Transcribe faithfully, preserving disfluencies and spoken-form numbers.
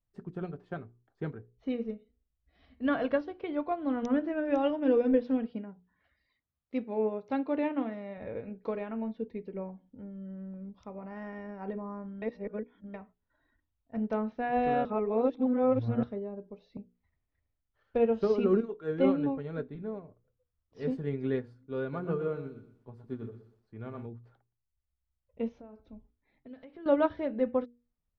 Sí, escucharlo en castellano, siempre. Sí, sí. No, el caso es que yo cuando normalmente me veo algo me lo veo en versión original. Tipo, está en coreano, eh, en coreano con subtítulos. mm, japonés, alemán, ese, ya. Entonces, Claro. algo es número de personaje ya de por sí. Pero Yo lo si único que veo en tengo... español latino es Sí, el inglés. Lo demás lo veo en, con subtítulos. Si no, no me gusta. exacto. No, es que el doblaje de por